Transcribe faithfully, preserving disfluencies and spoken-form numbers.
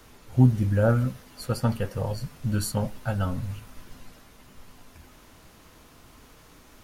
Route des Blaves, soixante-quatorze, deux cents Allinges